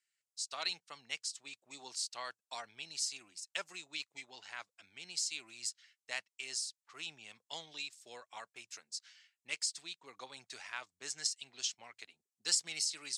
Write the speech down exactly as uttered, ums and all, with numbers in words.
Starting from next week, we will start our mini-series. Every week, we will have a mini-series that is premium only for our patrons. Next week, we're going to have Business English Marketing. This mini-series